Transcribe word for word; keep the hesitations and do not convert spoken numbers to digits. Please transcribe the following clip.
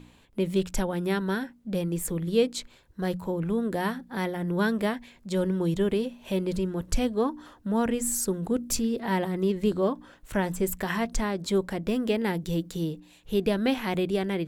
ni Victor Wanyama, Dennis Oliech, Michael Olunga, Alan Wanga, John Muiruri, Henry Motego, Morris Sunguti, Alani Vigo, Francis Kahata, Joe Kadenge na Gege. Hĩndĩ meharĩria na